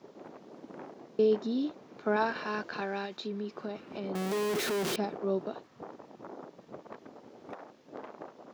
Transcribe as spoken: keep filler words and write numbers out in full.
Peggy, Prabhakara Jimmy Quek and True Cat Robot.